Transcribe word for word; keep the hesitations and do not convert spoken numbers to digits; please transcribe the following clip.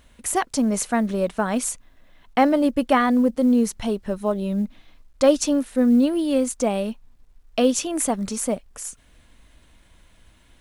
Accepting this friendly advice, Emily began with the newspaper volume dating from New Year's Day, eighteen seventy-six.